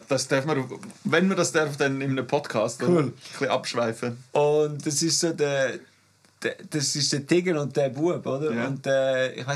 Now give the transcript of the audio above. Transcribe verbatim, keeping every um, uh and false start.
das darf man, wenn man das darf, dann in einem Podcast cool. ein bisschen abschweifen. Und das ist so der, der das ist der Tegen und der Bub, oder? Ja. Und äh, ich weiss